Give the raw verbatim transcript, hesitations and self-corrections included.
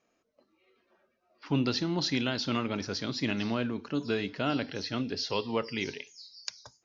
Fundación Mozilla es una organización sin ánimo de lucro dedicada a la creación de software libre.